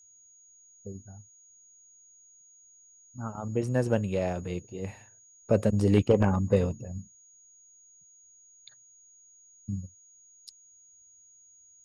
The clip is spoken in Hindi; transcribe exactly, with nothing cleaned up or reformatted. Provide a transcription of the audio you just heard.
सही कहा। हाँ, बिजनेस बन गया है अब एक ये, पतंजलि के नाम पे होते हैं। हम्म।